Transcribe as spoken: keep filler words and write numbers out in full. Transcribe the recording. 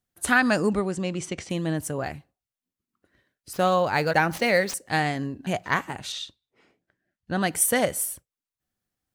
time my Uber was maybe sixteen minutes away. So I go downstairs and hit Ash. And I'm like, sis,